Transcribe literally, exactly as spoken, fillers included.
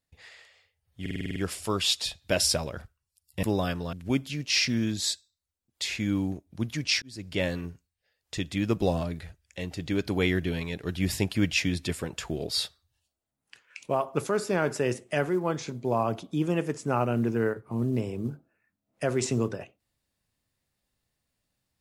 your first bestseller and the limelight, would you choose to, would you choose again to do the blog and to do it the way you're doing it? Or do you think you would choose different tools? Well, the first thing I would say is everyone should blog, even if it's not under their own name, every single day.